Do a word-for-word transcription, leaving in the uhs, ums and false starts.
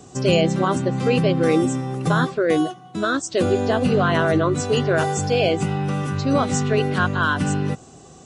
stairs, whilst the three bedrooms, bathroom, master with W I R and ensuite are upstairs. Two off-street car parks.